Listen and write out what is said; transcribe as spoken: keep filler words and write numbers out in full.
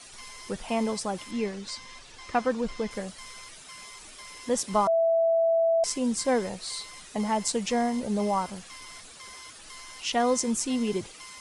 with handles like ears, covered with wicker. This body had seen service and had sojourned in the water. Shells and seaweed